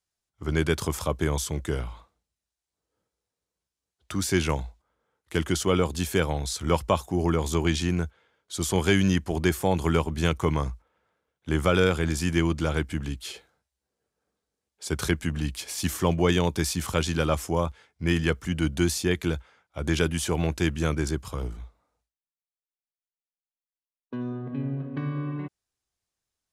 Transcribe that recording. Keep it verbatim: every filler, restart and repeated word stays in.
venait d'être frappé en son cœur. Tous ces gens, quelles que soient leurs différences, leurs parcours ou leurs origines, se sont réunis pour défendre leurs biens communs, les valeurs et les idéaux de la République. Cette République, si flamboyante et si fragile à la fois, née il y a plus de deux siècles, a déjà dû surmonter bien des épreuves.